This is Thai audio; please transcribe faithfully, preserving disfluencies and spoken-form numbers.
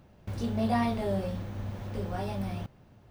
กินไม่ได้เลยหรือว่ายังไง